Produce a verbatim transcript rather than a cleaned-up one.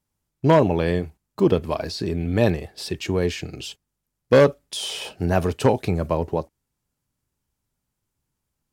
Normally, good advice in many situations, but never talking about what